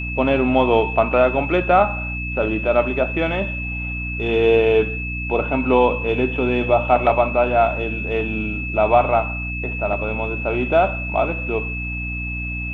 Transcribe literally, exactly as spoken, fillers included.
poner un modo pantalla completa, deshabilitar aplicaciones, eh, por ejemplo, el hecho de bajar la pantalla, el, el, la barra esta la podemos deshabilitar, ¿vale? Esto